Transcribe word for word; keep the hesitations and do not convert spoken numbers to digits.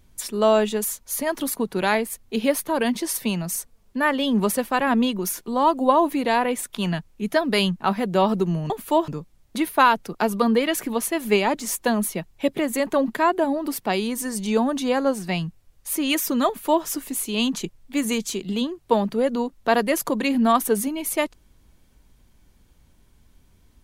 lojas, centros culturais e restaurantes finos. Na Lean, você fará amigos logo ao virar a esquina e também ao redor do mundo. Conforto. De fato, as bandeiras que você vê à distância representam cada um dos países de onde elas vêm. Se isso não for suficiente, visite lean ponto edu para descobrir nossas iniciativas.